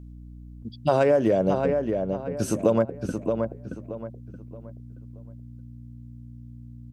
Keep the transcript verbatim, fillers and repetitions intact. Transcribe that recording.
İşte hayal yani. Hayal yani. Kısıtlama, kısıtlama, kısıtlama, kısıtlama, kısıtlama.